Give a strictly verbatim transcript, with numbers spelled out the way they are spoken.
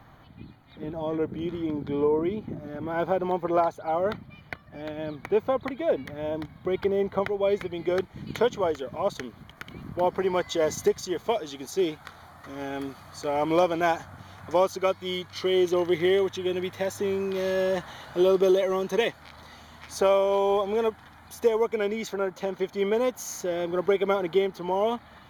in all their beauty and glory. Um, I've had them on for the last hour. Um, they felt pretty good. Um, breaking in comfort wise, they've been good. Touch wise, they're awesome. Ball pretty much uh, sticks to your foot, as you can see. Um, so I'm loving that. I've also got the trays over here, which you're going to be testing uh, a little bit later on today. So I'm going to stay working on these for another ten fifteen minutes. Uh, I'm going to break them out in a game tomorrow.